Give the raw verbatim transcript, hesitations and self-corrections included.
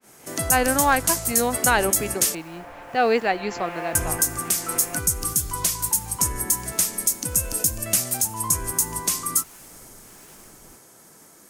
I don't know why, cause you know now I don't print notes already. Then I always like use from the laptop.